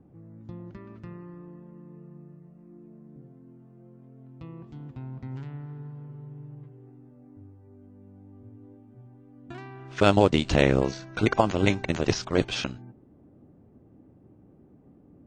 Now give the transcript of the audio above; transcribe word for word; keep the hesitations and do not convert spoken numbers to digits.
For more details, click on the link in the description.